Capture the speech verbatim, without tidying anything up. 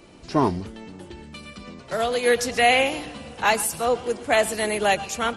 Trump. Earlier today, I spoke with President-elect Trump